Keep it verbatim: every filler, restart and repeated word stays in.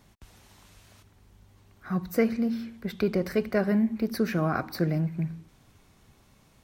Hauptsächlich besteht der Trick darin, die Zuschauer abzulenken.